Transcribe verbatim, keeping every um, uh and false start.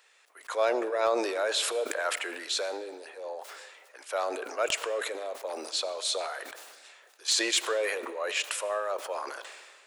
We climbed around the ice foot after descending the hill and found it much broken up on the south side. The sea spray had washed far up on it.